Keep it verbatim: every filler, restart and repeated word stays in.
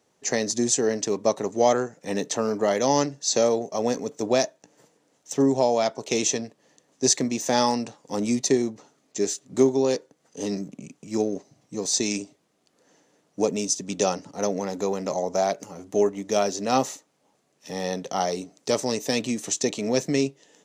transducer into a bucket of water and it turned right on, so I went with the wet through-hole application. This can be found on YouTube. Just Google it and you'll you'll see what needs to be done. I don't want to go into all that. I've bored you guys enough, and I definitely thank you for sticking with me.